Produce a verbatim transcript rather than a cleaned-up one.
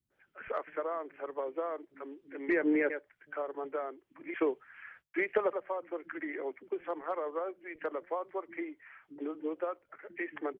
افسران، سربازان، ملي امنیت کارمندان، پولیسو دوی تلفات ورکړي او اوس هم هر ورځ دوی تلفات ورکړي. نو دا هیڅ